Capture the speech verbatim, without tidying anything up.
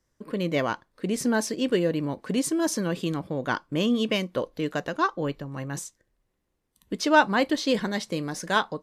国ではクリスマスイブよりもクリスマスの日の方がメインイベントという方が多いと思います。うちは毎年話していますが、